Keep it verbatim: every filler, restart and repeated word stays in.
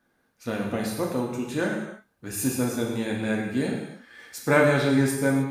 Znają Państwo to uczucie? Wysysa ze mnie energię, sprawia, że jestem